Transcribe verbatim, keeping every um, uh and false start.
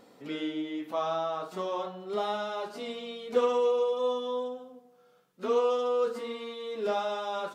mi fa son la si do do si la